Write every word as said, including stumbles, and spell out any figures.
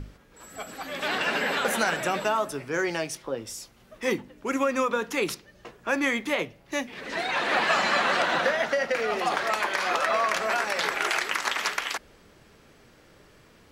It's not a dump out, it's a very nice place. Hey, what do I know about taste? I married Peg. Hey! All right. All right.